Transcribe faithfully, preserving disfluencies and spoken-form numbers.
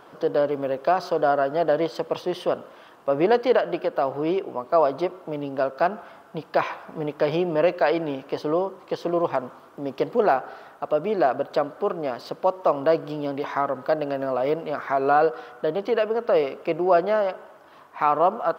dari mereka saudaranya dari sepersusuan. Apabila tidak diketahui, maka wajib meninggalkan nikah, menikahi mereka ini keseluruhan. Demikian pula apabila bercampurnya sepotong daging yang diharamkan dengan yang lain yang halal dan dia tidak mengetahui keduanya haram